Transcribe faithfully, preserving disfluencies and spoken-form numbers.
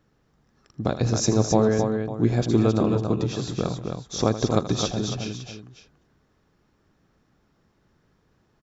But as a Singaporean, we have to learn our local dishes well, so I took up this challenge.